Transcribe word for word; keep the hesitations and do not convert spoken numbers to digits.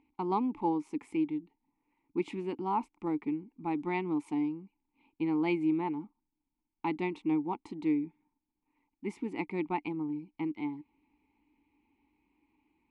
A long pause succeeded, which was at last broken by Branwell saying, in a lazy manner, "I don't know what to do." This was echoed by Emily and Anne.